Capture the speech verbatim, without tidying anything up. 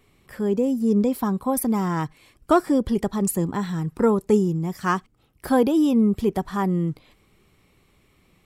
เคยได้ยินได้ฟังโฆษณาก็คือผลิตภัณฑ์เสริมอาหารโปรตีนนะคะเคยได้ยินผลิตภัณฑ์